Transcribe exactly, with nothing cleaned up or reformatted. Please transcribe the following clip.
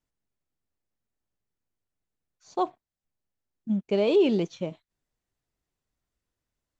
Sos increíble, che.